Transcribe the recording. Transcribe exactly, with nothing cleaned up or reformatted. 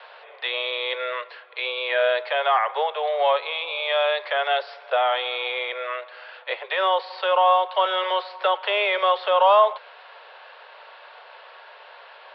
الدين إياك نعبد وإياك نستعين اهدنا الصراط المستقيم صراط